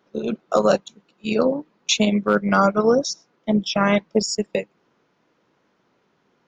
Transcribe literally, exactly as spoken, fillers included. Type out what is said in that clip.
include electric eel, chambered nautilus, and giant Pacific.